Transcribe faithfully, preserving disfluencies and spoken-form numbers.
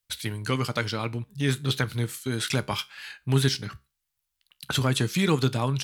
streamingowych, a także album jest dostępny w sklepach muzycznych. Słuchajcie, Fear of the Down,